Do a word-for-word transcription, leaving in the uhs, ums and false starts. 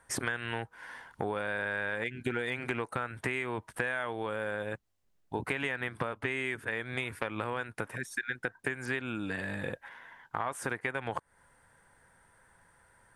منه، وانجلو انجلو كانتي وبتاع و... وكيليان امبابي، فاهمني؟ فاللي هو انت تحس ان انت بتنزل آه، عصر كده